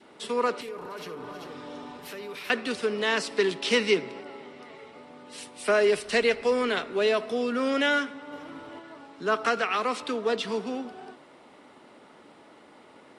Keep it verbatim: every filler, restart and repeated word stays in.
سورة الرجل فيحدث الناس بالكذب فيفترقون ويقولون لقد عرفت وجهه